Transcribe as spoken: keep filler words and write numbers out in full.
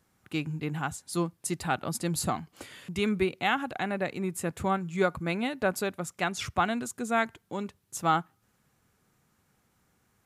gegen den Hass. So Zitat aus dem Song. Dem B R hat einer der Initiatoren, Jörg Menge, dazu etwas ganz Spannendes gesagt, und zwar: